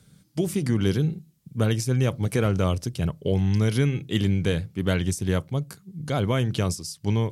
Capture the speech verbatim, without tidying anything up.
Bu figürlerin belgeselini yapmak herhalde artık, yani onların elinde bir belgeseli yapmak galiba imkansız. Bunu